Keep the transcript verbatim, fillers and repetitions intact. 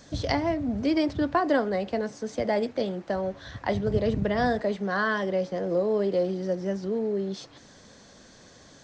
É de dentro do padrão, né, que a nossa sociedade tem. Então, as blogueiras brancas, magras, né, loiras, dos olhos azuis.